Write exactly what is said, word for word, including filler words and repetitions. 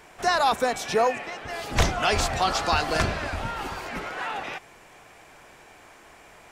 That offense, Joe. Nice punch by Lynn.